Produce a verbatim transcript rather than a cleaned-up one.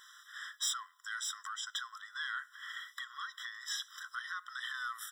So there's some versatility there. In my case, I happen to have